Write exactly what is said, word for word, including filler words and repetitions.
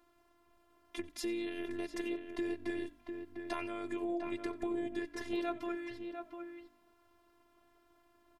Tu me tires le trip de deux. T'en as un gros, mais t'as pas eu de trip.